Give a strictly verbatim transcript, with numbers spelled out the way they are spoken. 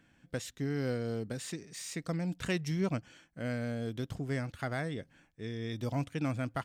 parce que euh, bah, c'est, c'est quand même très dur euh, de trouver un travail et de rentrer dans un parcours